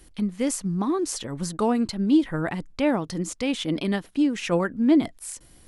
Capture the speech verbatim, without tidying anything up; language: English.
and this monster was going to meet her at Darrelton Station in a few short minutes.